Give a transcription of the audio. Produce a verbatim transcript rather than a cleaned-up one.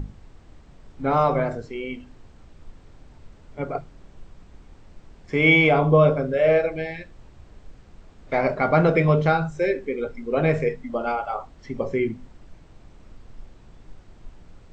No, que asesino. Epa. Sí, aún puedo defenderme. Ca- Capaz no tengo chance, pero los tiburones es tipo, nada, no, es imposible.